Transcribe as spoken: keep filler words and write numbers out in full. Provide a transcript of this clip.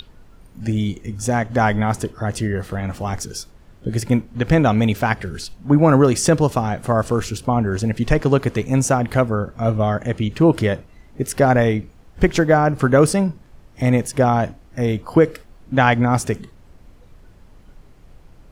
the exact diagnostic criteria for anaphylaxis, because it can depend on many factors. We want to really simplify it for our first responders. And if you take a look at the inside cover of our Epi Toolkit, it's got a picture guide for dosing, and it's got a quick diagnostic